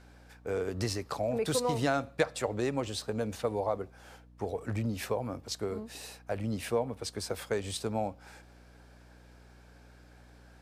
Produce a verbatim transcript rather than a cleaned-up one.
euh, des écrans, Mais tout comment... ce qui vient perturber. Moi, je serais même favorable pour l'uniforme, parce que mmh. à l'uniforme, parce que ça ferait justement